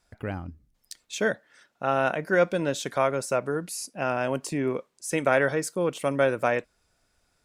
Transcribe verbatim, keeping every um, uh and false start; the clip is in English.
background? Sure. Uh, I grew up in the Chicago suburbs. Uh, I went to Saint Viator High School, which is run by the Viator